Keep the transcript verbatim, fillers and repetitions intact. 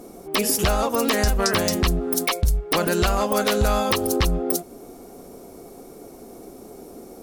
This love will never end. What a love, what a love.